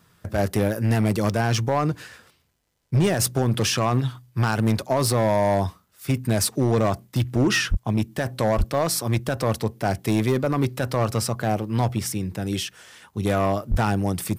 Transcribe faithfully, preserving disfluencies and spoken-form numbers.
szerepeltél nem egy adásban. Mi ez pontosan, mármint az a fitness óra típus, amit te tartasz, amit te tartottál tévében, amit te tartasz akár napi szinten is, ugye a Diamond Fitness